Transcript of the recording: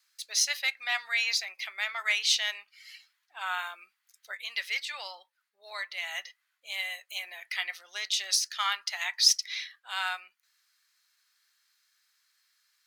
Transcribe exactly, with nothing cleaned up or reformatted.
specific memories and commemoration um, for individual war dead in, in a kind of religious context. Um,